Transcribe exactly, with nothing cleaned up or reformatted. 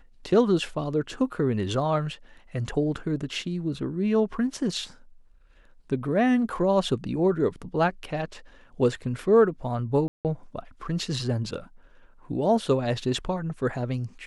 Tilda's father took her in his arms and told her that she was a real princess. The Grand Cross of the Order of the Black Cat was conferred upon Bobo by Princess Zenza, who also asked his pardon for having